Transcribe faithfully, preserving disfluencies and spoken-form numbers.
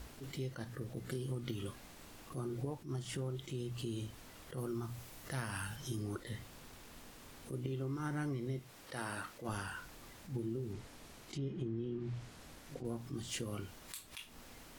Dia katu kopi odi lo. Kon wok machon tie ki tol makta ingote. Odi lo marang ini ta kwa bulu tie ini wok machon.